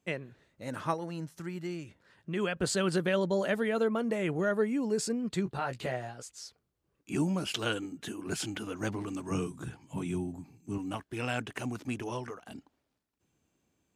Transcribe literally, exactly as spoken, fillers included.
In. And Halloween three D. New episodes available every other Monday, wherever you listen to podcasts. You must learn to listen to the Rebel and the Rogue, or you will not be allowed to come with me to Alderaan.